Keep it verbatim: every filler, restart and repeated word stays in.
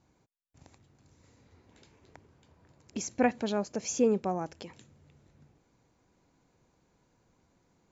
исправь пожалуйста все неполадки